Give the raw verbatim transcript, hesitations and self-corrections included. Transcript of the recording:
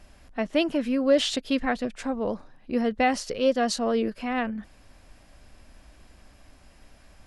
I think if you wish to keep out of trouble, you had best aid us all you can.